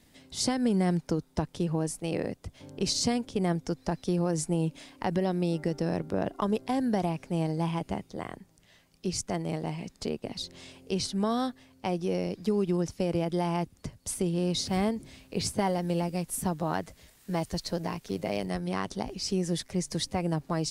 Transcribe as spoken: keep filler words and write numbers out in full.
Semmi nem tudta kihozni őt, és senki nem tudta kihozni ebből a mély gödörből, ami embereknél lehetetlen, Istennél lehetséges. És ma egy gyógyult férjed lehet pszichésen, és szellemileg egy szabad, mert a csodák ideje nem járt le, és Jézus Krisztus tegnap, ma is